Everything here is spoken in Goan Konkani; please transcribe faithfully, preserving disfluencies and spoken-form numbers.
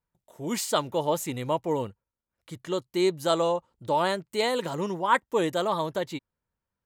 खूश सामको हो सिनेमा पळोवन. कितलो तेंप जालो दोळ्यांत तेल घालून वाट पळयतालों हांव ताची.